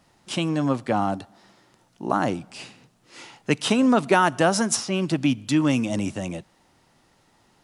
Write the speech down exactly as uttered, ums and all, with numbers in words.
kingdom of God like? The kingdom of God doesn't seem to be doing anything.